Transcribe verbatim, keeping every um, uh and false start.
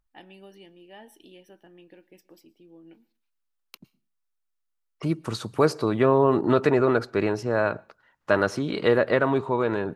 amigos y amigas, y eso también creo que es positivo, ¿no? Sí, por supuesto. Yo no he tenido una experiencia tan así. Era, era muy joven en-